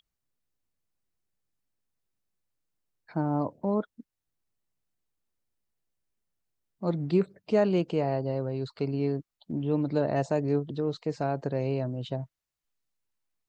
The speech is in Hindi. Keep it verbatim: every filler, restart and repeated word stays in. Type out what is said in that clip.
हाँ, और और गिफ्ट क्या लेके आया जाए भाई उसके लिए, जो मतलब ऐसा गिफ्ट जो उसके साथ रहे हमेशा।